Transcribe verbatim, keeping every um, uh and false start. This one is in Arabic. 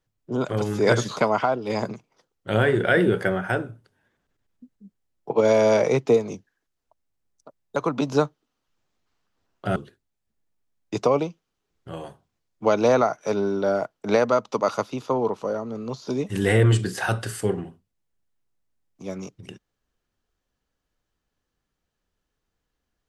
لا هو بس منتشر. كمحل يعني. ايوه ايوه كمحل. وايه تاني؟ تاكل بيتزا قال. ايطالي؟ اه. ولا هي لا ال- اللي هي بقى بتبقى خفيفة ورفيعة من النص دي؟ اللي هي مش بتتحط في فورمه. يعني